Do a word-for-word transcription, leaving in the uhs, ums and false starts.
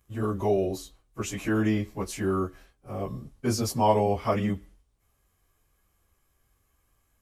your goals for security? What's your um, business model? How do you